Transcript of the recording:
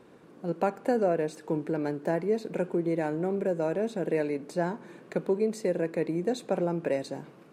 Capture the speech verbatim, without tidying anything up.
El Pacte d'Hores Complementàries recollirà el nombre d'hores a realitzar que puguin ser requerides per l'empresa.